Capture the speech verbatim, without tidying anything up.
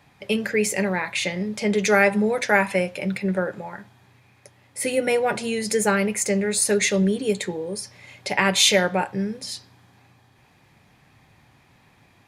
increase interaction, tend to drive more traffic and convert more. So you may want to use Design Extender's social media tools to add share buttons,